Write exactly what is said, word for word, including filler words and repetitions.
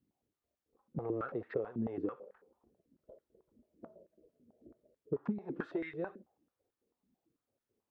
automatically shorten these up. Repeat the procedure